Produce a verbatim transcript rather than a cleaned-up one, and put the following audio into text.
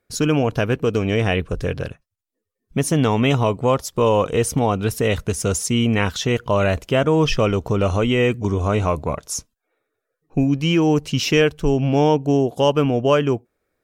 اصول مرتبط با دنیای هری پاتر داره. مثل نامه هاگوارتس با اسم و آدرس اختصاصی، نقشه غارتگر و شال و کلاه‌های گروه‌های هاگوارتس. هودی و تیشرت و ماگ و قاب موبایل و